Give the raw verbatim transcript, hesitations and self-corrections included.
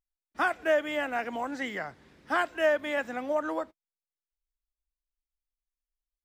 hát đê bia là cái món gì à? hát đê bia thì là ngon luôn.